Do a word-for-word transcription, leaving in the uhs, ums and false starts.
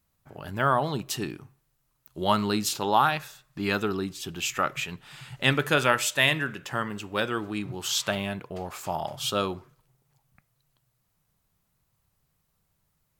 And there are only two. One leads to life, the other leads to destruction. And because our standard determines whether we will stand or fall. So